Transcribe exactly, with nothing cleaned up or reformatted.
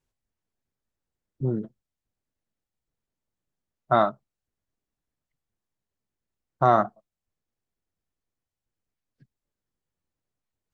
हम्म। हाँ। हाँ।